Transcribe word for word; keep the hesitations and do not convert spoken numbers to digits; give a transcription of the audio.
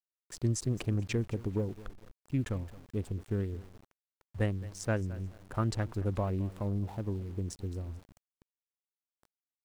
Next instant came a jerk at the rope, futile, yet inferior. Then, suddenly, contact with a body falling heavily against his arm.